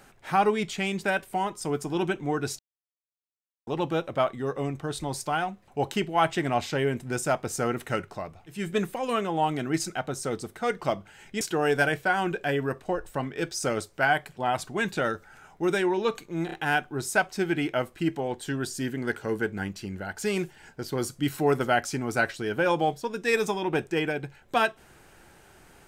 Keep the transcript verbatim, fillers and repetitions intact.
How do we change that font so it's a little bit more distinct? A little bit about your own personal style? Well, keep watching and I'll show you into this episode of Code Club. If you've been following along in recent episodes of Code Club, you know the story that I found a report from Ipsos back last winter where they were looking at receptivity of people to receiving the COVID nineteen vaccine. This was before the vaccine was actually available, so the data is a little bit dated, but